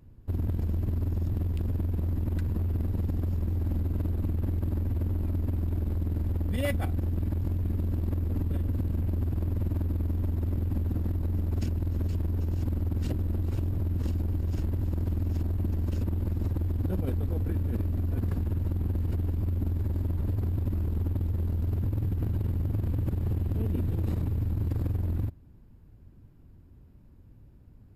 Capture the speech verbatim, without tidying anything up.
వివేక Давай, только присмотри.